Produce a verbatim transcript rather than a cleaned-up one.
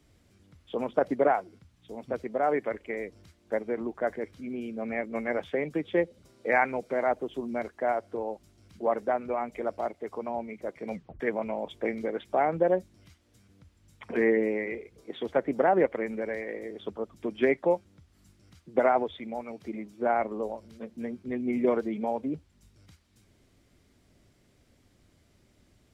sono stati bravi, sono stati bravi perché perdere Luca Cacchini non era, non era semplice, e hanno operato sul mercato guardando anche la parte economica che non potevano spendere e spandere, e, e sono stati bravi a prendere soprattutto Dzeko, bravo Simone a utilizzarlo nel, nel migliore dei modi.